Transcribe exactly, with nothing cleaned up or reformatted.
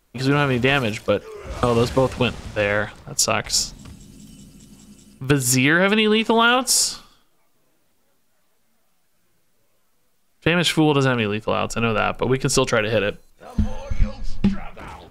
because we don't have any damage, but oh, those both went there. That sucks. Vizier have any lethal outs? Famished Fool doesn't have any lethal outs, I know that, but we can still try to hit it.